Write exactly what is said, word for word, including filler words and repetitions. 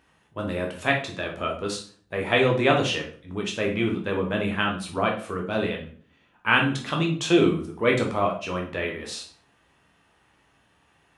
When they had effected their purpose, they hailed the other ship, in which they knew that there were many hands ripe for rebellion, and, coming to, the greater part joined Davis.